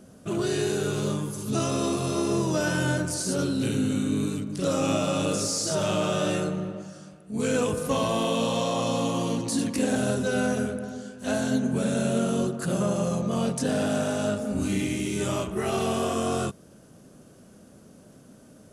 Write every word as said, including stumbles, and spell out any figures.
We'll flow and salute the sun. We'll fall together and welcome our death. We are brothers.